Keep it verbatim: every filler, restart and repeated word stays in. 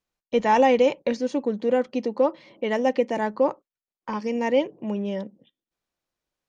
Eta hala ere, ez duzu kultura aurkituko eraldaketarako agendaren muinean.